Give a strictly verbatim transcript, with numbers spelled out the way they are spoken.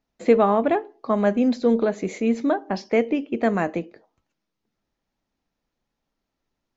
La seva obra com a dins d'un classicisme estètic i temàtic.